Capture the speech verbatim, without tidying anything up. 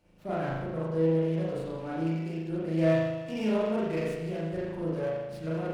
fana ku noqday dhalinyarada Soomaaliyeed ee doonaya inay horumar gaarsiiyaan dalkooda isla